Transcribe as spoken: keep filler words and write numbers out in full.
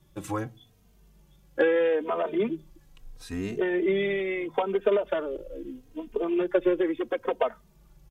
¿Qué fue? Eh, Magalín. Sí. Eh, y Juan de Salazar, en una estación de servicio Petropar.